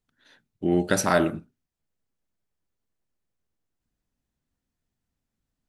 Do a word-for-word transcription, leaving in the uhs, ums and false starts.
وكاس عالم.